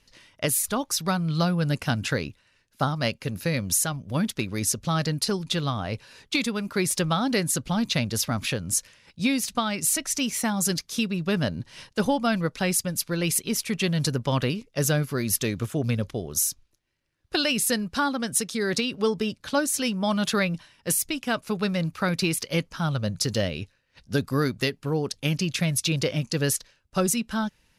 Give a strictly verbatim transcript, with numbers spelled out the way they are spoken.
As stocks run low in the country, Pharmac confirms some won't be resupplied until July due to increased demand and supply chain disruptions. Used by sixty thousand Kiwi women, the hormone replacements release estrogen into the body, as ovaries do before menopause. Police and Parliament security will be closely monitoring a Speak Up for Women protest at Parliament today. The group that brought anti-transgender activist Posie Parker